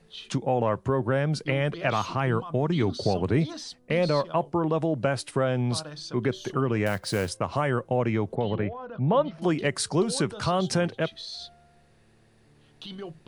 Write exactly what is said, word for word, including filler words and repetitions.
to all our programs and at a higher audio quality, and our upper-level best friends who get the early access, the higher audio quality, monthly exclusive content. Ep-